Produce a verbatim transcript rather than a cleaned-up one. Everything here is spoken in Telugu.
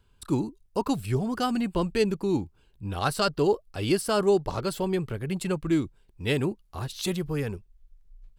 కు ఒక వ్యోమగామిని పంపేందుకు నాసాతో ఐఎస్ఆర్ఓ భాగస్వామ్యం ప్రకటించినప్పుడు నేను ఆశ్చర్యపోయాను.